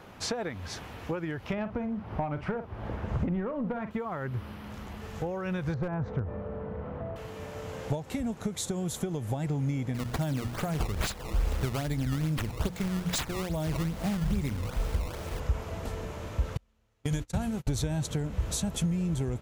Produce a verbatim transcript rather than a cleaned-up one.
settings, whether you're camping, on a trip, in your own backyard, or in a disaster. Volcano cook stoves fill a vital need in a time of crisis, providing a means of cooking, sterilizing, and heating. In a time of disaster, such means are a